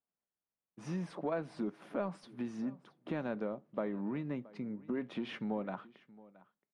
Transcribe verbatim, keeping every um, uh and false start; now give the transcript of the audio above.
This was the first visit to Canada by a reigning British monarch.